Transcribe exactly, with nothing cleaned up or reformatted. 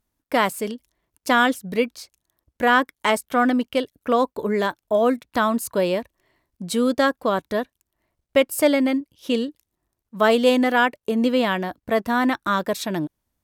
Castle, Charles bridge, Prague astronomical clock ഉള്ള old town square, ജൂത quarter, പെറ്റ്സലെനൻ hill, വൈലേനറാഡ് എന്നിവയാണ് പ്രധാന ആകർഷണങ്ങൾ.